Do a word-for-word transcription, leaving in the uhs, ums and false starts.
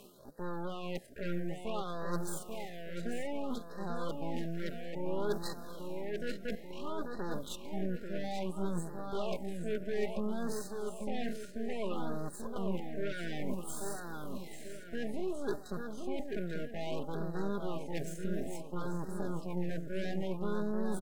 The life involves cold carbon report that the package comprises debt forgiveness, soft loans, and grants. The visit to Tripoli by the leaders of Saint Vincent and the Grenadines